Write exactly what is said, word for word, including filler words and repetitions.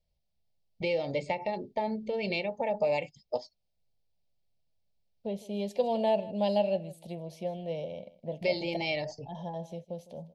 ¿De dónde sacan tanto dinero para pagar estas cosas? Pues sí, es como una mala redistribución de, del Del capital. dinero, sí. Ajá, sí, justo.